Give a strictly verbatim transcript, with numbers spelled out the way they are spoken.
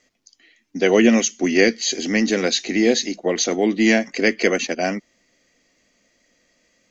Degollen els pollets, es mengen les cries i qualsevol dia crec que baixaran.